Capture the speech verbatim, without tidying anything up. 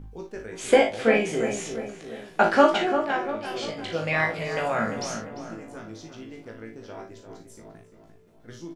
Set phrases. A cultural adaptation to American norms. Utilizzando i sigilli che avrete già a disposizione.